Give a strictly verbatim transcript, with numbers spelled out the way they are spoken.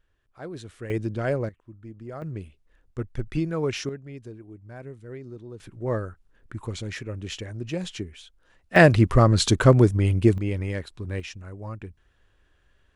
I was afraid the dialect would be beyond me, but Peppino assured me that it would matter very little if it were, because I should understand the gestures, and he promised to come with me and give me any explanation I wanted.